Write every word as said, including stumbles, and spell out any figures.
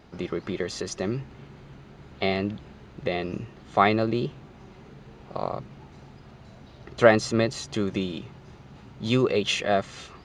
the repeater system. And then finally uh, transmits to the U H F